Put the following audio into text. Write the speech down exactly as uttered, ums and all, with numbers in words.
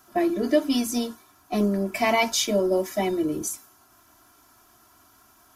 by Ludovisi and Caracciolo families.